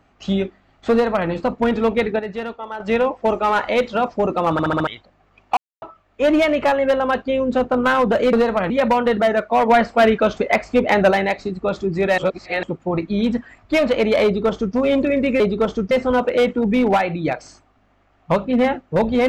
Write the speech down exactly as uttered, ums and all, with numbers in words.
थियो सोधेर पढ्नु जस्तो पोइन्ट लोकेट गरे zero, zero, four, eight र four, eight एरिया निकाल्ने बेलामा के हुन्छ त now the area area bounded by the curve y square equals to x cube and the line x equals to zero and to four is के हुन्छ area is equals to two into integrate is equals to station of a to b y dx हो कि है हो कि है